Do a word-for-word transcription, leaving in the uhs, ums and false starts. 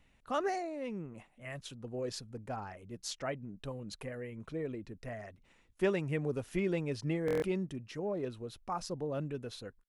"Coming!" answered the voice of the guide, its strident tones carrying clearly to Tad, filling him with a feeling as near akin to joy as was possible under the circumstances.